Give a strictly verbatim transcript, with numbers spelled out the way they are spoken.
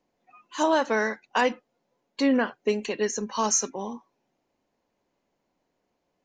However, I do not think it is impossible.